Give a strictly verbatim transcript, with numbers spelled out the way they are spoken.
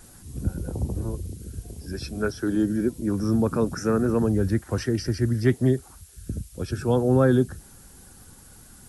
Yani bunu size şimdiden söyleyebilirim. Yıldız'ın bakalım kızına ne zaman gelecek? Paşa eşleşebilecek mi? Paşa şu an on aylık.